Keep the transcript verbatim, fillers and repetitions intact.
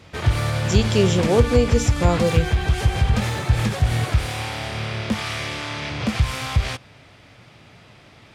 Дикие животные Дискавери.